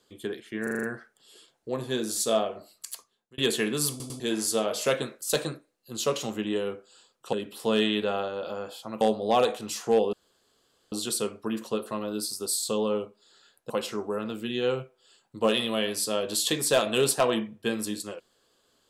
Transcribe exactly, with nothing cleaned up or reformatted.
Get it here. One of his uh, videos here. This is his uh, second second instructional video called he played. Uh, uh, I'm gonna call it melodic control. This is just a brief clip from it. This is the solo. I'm not quite sure where in the video, but anyways, uh, just check this out. Notice how he bends these notes.